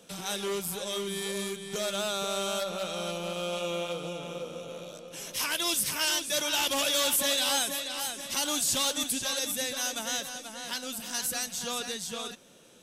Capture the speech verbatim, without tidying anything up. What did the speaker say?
هنوز امید دارم، هنوز خنده رو لبهای حسین هست، هنوز شادی تو دل زینب هست، هنوز حسن شاده شاده